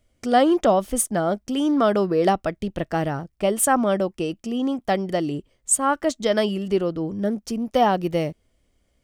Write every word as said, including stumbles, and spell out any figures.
Client ಆಫೀಸ್‌ನ clean ಮಾಡೋ ವೇಳಾಪಟ್ಟಿ ಪ್ರಕಾರ ಕೆಲ್ಸ ಮಾಡೋಕೆ ಕ್ಲೀನಿಂಗ್ ತಂಡ್ದಲ್ಲಿ ಸಾಕಷ್ಟ್ ಜನ ಇಲ್ದಿರೋದು ನಂಗ್ ಚಿಂತೆ ಆಗಿದೆ.